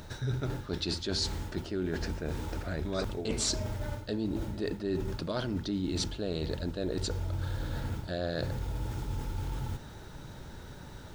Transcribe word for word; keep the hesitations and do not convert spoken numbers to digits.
which is just peculiar to the, the pipe. Well, it's, I mean, the, the the bottom D is played, and then it's uh,